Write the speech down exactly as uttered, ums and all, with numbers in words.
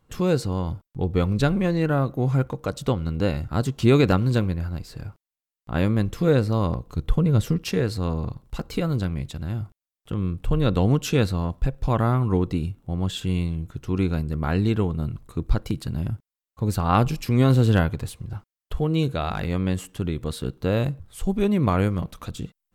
이에서 뭐 명장면이라고 할 것 같지도 없는데 아주 기억에 남는 장면이 하나 있어요. 아이언맨 이에서 그 토니가 술 취해서 파티하는 장면 있잖아요. 좀 토니가 너무 취해서 페퍼랑 로디, 워머신 그 둘이가 이제 말리러 오는 그 파티 있잖아요. 거기서 아주 중요한 사실을 알게 됐습니다. 토니가 아이언맨 수트를 입었을 때 소변이 마려우면 어떡하지?